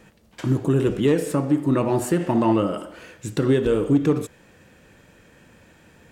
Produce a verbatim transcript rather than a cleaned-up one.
On a collé les pièces, ça a vu qu'on avançait pendant le... Je travaillais de huit heures